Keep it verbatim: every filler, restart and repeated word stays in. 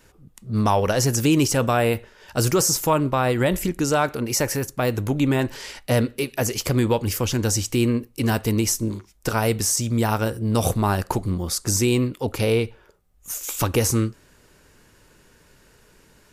mau. Da ist jetzt wenig dabei. Also du hast es vorhin bei Renfield gesagt und ich sag's jetzt bei The Boogeyman. Ähm, also ich kann mir überhaupt nicht vorstellen, dass ich den innerhalb der nächsten drei bis sieben Jahre nochmal gucken muss. Gesehen, okay, vergessen.